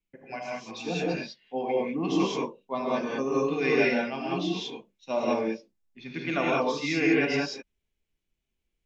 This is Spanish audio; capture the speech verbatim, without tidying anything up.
como emociones, o incluso cuando es producto de algún abuso, ¿sabes? Yo siento que la voz sí debería ser